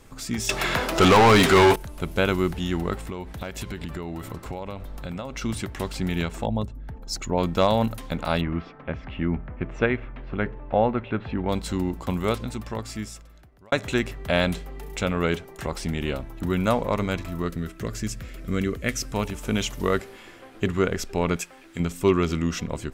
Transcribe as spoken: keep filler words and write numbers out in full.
The lower you go, the better will be your workflow. I typically go with a quarter. And now choose your proxy media format, scroll down, and I use S Q. Hit save, select all the clips you want to convert into proxies, right click and generate proxy media. You will now automatically working with proxies, and when you export your finished work, it will export it in the full resolution of your